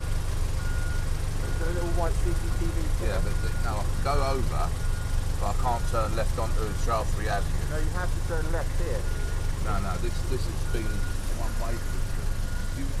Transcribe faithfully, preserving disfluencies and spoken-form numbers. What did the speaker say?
The little white C C T V. Yeah, but the, no, I can go over, but I can't turn left onto Shaftesbury Avenue. No, you have to turn left here. No, no, this this has been one way.